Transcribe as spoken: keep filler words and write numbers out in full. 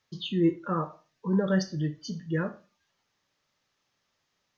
Situé à au nord-est de Tibga.